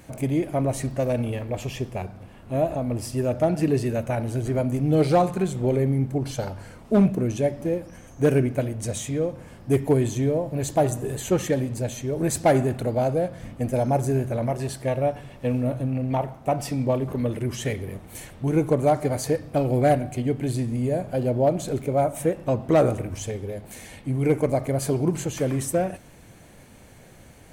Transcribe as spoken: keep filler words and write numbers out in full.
adquirir amb la ciutadania, amb la societat, eh? amb els lleidatans i les lleidatanes. Els vam dir, nosaltres volem impulsar un projecte de revitalització, de cohesió, un espai de socialització, un espai de trobada entre la marge dreta i la marge esquerra en, una, en un marc tan simbòlic com el riu Segre. Vull recordar que va ser el govern que jo presidia a llavors el que va fer el pla del riu Segre, i vull recordar que va ser el grup socialista